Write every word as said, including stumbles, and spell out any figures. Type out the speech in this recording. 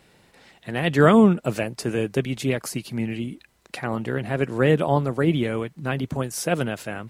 And add your own event to the W G X C community calendar and have it read on the radio at ninety point seven F M